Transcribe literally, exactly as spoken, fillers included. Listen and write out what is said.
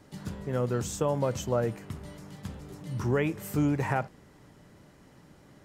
You know, there's so much like great food happening.